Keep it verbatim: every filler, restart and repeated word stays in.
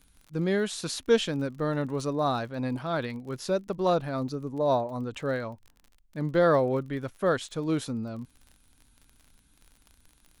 The mere suspicion that Bernard was alive and in hiding would set the bloodhounds of the law on the trail, and Beryl would be the first to loosen them.